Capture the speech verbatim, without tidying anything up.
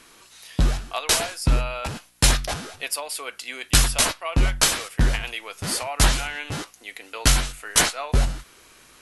Otherwise, uh, it's also a do-it-yourself project, so if you're handy with a soldering iron, you can build one for yourself.